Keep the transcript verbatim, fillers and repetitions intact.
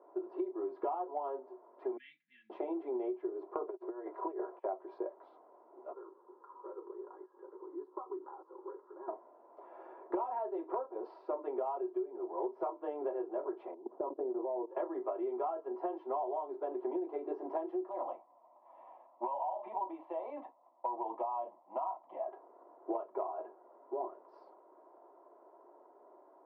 to the Hebrews, God wanted to make the unchanging nature of his purpose very clear, chapter six. Another incredibly nice tentacle. You just probably pass over it for now. God has a purpose, something God is doing in the world, something that has never changed, something that involves everybody, and God's intention all along has been to communicate this intention clearly. Will all people be saved, or will God not get what God wants?